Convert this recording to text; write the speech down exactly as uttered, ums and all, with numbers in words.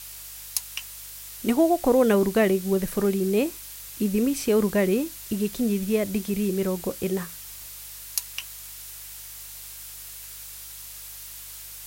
Nĩ gũgũkorwo na ũrugarĩ guothe bũrũri-inĩ, ithimi cia ũrugarĩ igĩkinyĩria digirii mĩrongo ĩna.